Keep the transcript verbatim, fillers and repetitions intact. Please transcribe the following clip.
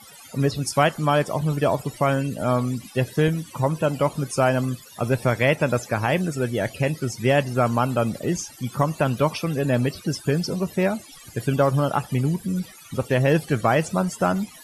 Und mir ist beim zweiten Mal jetzt auch nur wieder aufgefallen, ähm, der Film kommt dann doch mit seinem, also er verrät dann das Geheimnis oder die Erkenntnis, wer dieser Mann dann ist, die kommt dann doch schon in der Mitte des Films ungefähr. Der Film dauert hundertacht Minuten und auf der Hälfte weiß man es dann.